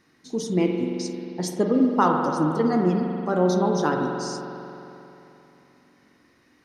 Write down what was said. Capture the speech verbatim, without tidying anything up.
Cosmètics, establint pautes d'entrenament per als nous hàbits.